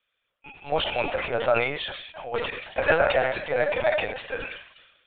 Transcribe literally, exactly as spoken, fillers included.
most mondta ki a Dani is, hogy az ezerkilencszáztizenkettőben megkérdezted